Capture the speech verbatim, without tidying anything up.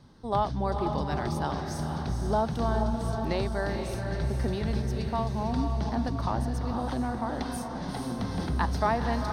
A lot more people than ourselves. Loved ones, neighbors, the communities we call home, and the causes we hold in our hearts. At Thrive